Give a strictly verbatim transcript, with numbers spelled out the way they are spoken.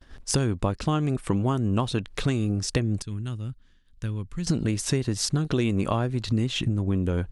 So, by climbing from one knotted, clinging stem to another, they were presently seated snugly in the ivied niche in the window,